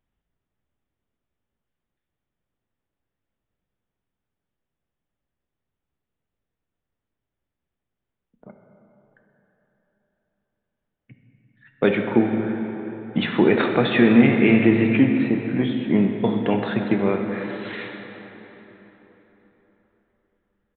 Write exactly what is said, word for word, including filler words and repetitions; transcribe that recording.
Bah, du coup, il faut être passionné et les études, c'est plus une porte d'entrée qui va.